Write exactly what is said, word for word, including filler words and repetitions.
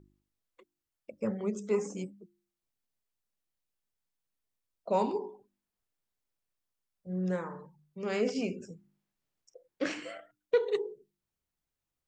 É que é muito específico. Como? Não, não é Egito.